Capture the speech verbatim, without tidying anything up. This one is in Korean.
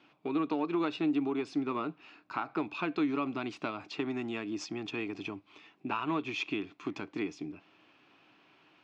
오늘은 또 어디로 가시는지 모르겠습니다만 가끔 팔도 유람 다니시다가 재밌는 이야기 있으면 저에게도 좀 나눠주시길 부탁드리겠습니다.